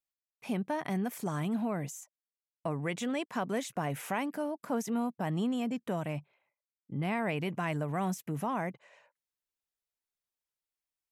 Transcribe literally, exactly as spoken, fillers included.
Pimpa and the Flying Horse. Originally published by Franco Cosimo Panini Editore. Narrated by Laurence Bouvard.